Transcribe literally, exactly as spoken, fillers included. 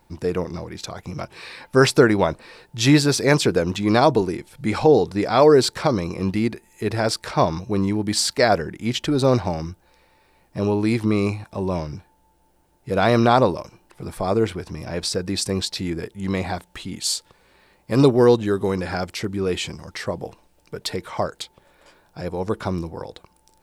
They don't know what he's talking about. Verse thirty-one, Jesus answered them, do you now believe? Behold, the hour is coming. Indeed, it has come when you will be scattered, each to his own home, and will leave me alone. Yet I am not alone, for the Father is with me. I have said these things to you that you may have peace. In the world you are going to have tribulation or trouble, but take heart. I have overcome the world.